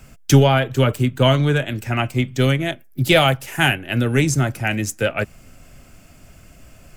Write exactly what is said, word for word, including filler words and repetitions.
Do I do I keep going with it, and can I keep doing it? Yeah, I can. And the reason I can is that I